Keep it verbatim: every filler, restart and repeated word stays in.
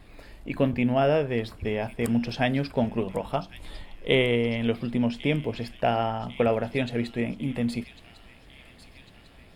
y continuada desde hace muchos años con Cruz Roja. Eh, en los últimos tiempos esta colaboración se ha visto intensificada